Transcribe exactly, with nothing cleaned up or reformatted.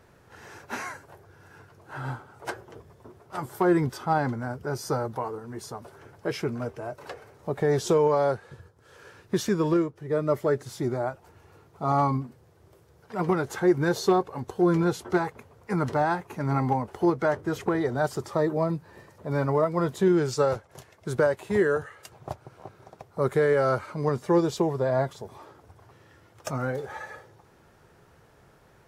I'm fighting time, and that, that's uh, bothering me some. I shouldn't let that. Okay, so uh, you see the loop. You got enough light to see that. Um, I'm going to tighten this up. I'm pulling this back in the back, and then I'm going to pull it back this way, and that's a tight one. And then what I'm going to do is uh, is back here. Okay, uh, I'm going to throw this over the axle. All right.